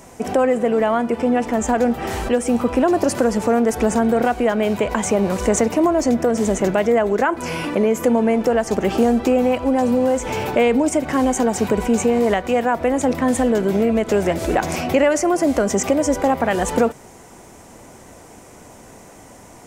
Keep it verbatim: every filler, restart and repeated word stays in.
Sectores del Urabá antioqueño alcanzaron los cinco kilómetros, pero se fueron desplazando rápidamente hacia el norte. Acerquémonos entonces hacia el Valle de Aburrá. En este momento la subregión tiene unas nubes eh, muy cercanas a la superficie de la tierra, apenas alcanzan los dos mil metros de altura. Y revisemos entonces qué nos espera para las próximas.